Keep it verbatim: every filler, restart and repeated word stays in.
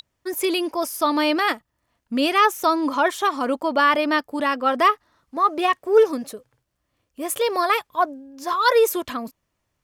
काउन्सिलिङको समयमा मेरा सङ्घर्षहरूको बारेमा कुरा गर्दा म व्याकुल हुन्छु, यसले मलाई अझ रिस उठाउँछ।